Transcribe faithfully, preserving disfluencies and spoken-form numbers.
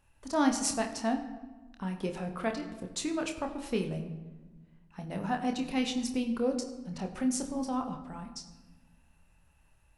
That I suspect her? I give her credit for too much proper feeling. I know her education's been good, and her principles are upright.